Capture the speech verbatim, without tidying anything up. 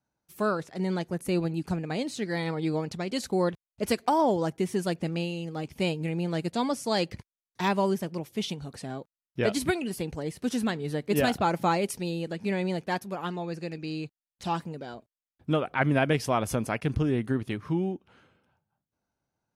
first. And then like, let's say when you come to my Instagram or you go into my Discord, it's like, oh, like this is like the main like thing. You know what I mean? Like it's almost like I have all these like little fishing hooks out. Yeah. That just bring you to the same place, which is my music. It's yeah. my Spotify. It's me. Like, you know what I mean? Like that's what I'm always going to be talking about. No, I mean, that makes a lot of sense. I completely agree with you. Who,